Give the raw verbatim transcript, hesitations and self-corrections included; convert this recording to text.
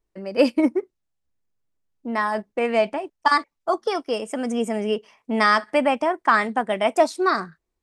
मेरे नाक पे बैठा है, कान, ओके ओके, समझ गई समझ गई। नाक पे बैठा है और कान पकड़ रहा है, चश्मा।